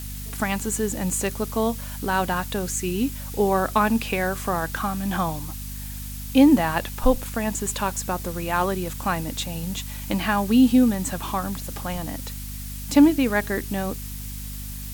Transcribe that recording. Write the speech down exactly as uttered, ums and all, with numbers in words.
Francis's encyclical Laudato Si, or On Care for Our Common Home. In that, Pope Francis talks about the reality of climate change and how we humans have harmed the planet. Timothy Reckert note,